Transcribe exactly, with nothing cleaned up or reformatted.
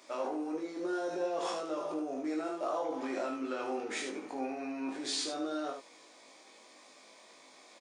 أروني ماذا خلقوا من الأرض أم لهم شرك في السماء